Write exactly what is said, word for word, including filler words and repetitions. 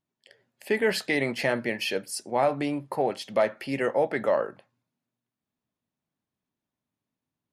Figure Skating Championships while being coached by Peter Oppegard.